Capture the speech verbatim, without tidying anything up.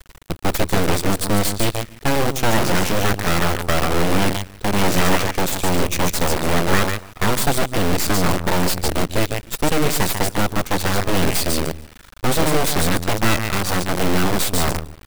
pocitom bezmocnosti, ktorú človek zažíva práve v parovine, ktorý je záležitosťou ničiaceho diabla a on sa za tým myslí na okolenské deti, s ktorými sa stretná počas agonii síly. Pozornosť sa zapadá a zabaví na úsmav.